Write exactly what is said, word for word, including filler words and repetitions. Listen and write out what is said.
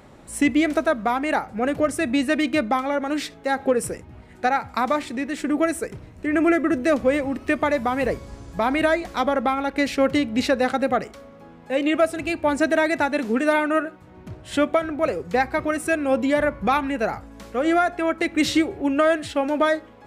CPM তথা বামেরা মনে করছে বিজেপিকে বাংলার মানুষ ত্যাগ করেছে, তারা আবাস দিতে শুরু করেছে। তৃণমূলের বিরুদ্ধে হয়ে উঠতে পারে বামেরাই, বামেরাই আবার বাংলাকে সঠিক দিশা দেখাতে পারে। এই নির্বাচনকে পঞ্চায়েতের আগে তাদের ঘুরে দাঁড়ানোর সোপান বলেও ব্যাখ্যা করেছেন নদিয়ার বাম নেতারা। রবিবার তেওয়াটে কৃষি উন্নয়ন সমবায়